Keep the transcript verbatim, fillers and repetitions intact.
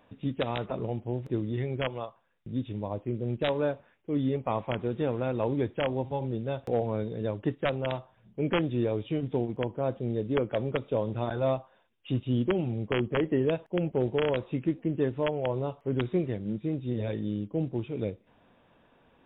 指責特朗普掉以輕心啦。以前華盛頓州咧都已經爆發咗之後咧，紐約州嗰方面咧個案又激增啦，咁跟住又宣布國家進入呢個緊急狀態啦，遲遲都唔具體地咧公布嗰個刺激經濟方案啦，去到星期五先至係公布出嚟。